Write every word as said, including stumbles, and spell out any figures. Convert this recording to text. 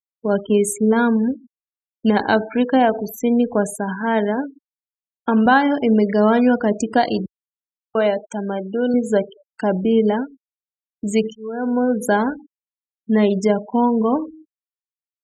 wa Kiislamu na Afrika ya Kusini kwa Sahara, ambayo imegawanywa katika idara ya tamaduni za kabila zikiwemo za Niger Congo,